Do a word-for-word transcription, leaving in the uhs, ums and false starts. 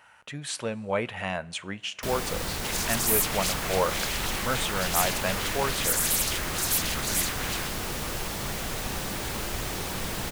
Two slim white hands reached towards us, and with one accord, Mercer and I bent towards her.